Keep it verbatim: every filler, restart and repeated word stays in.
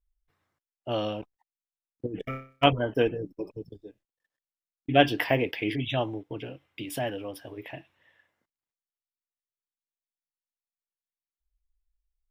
呃，专门对对对对对对，一般只开给培训项目或者比赛的时候才会开。